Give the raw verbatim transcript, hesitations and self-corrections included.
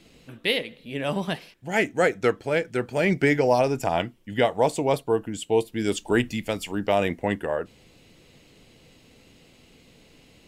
big, you know? right, right. They're play they're playing big a lot of the time. You've got Russell Westbrook, who's supposed to be this great defensive rebounding point guard.